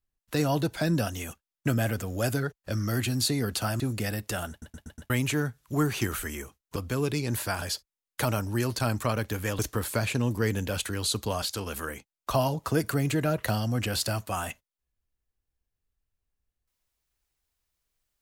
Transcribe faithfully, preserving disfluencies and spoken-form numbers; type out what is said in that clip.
They all depend on you, no matter the weather, emergency, or time to get it done. Grainger, we're here for you. Ability and fast. Count on real-time product available with professional-grade industrial supplies delivery. Call, click Grainger dot com, or just stop by.